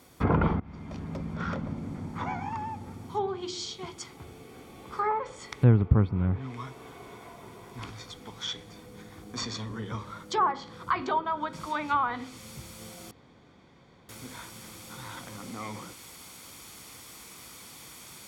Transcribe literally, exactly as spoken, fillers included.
Holy shit. Chris. There's a person there. You know what? No, this is bullshit. This isn't real. Josh, I don't know what's going on. I don't know.